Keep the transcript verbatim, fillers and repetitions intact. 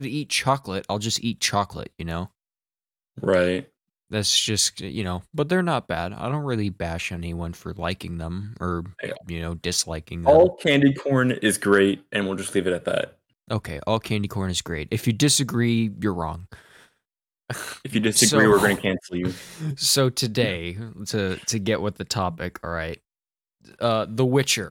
to eat chocolate, I'll just eat chocolate, you know? Right. That's just, you know, but they're not bad. I don't really bash anyone for liking them or, yeah. you know, disliking them. All candy corn is great, and we'll just leave it at that. Okay, all candy corn is great. If you disagree, you're wrong. If you disagree, so, we're going to cancel you. So today, to, to get with the topic, all right, uh, The Witcher.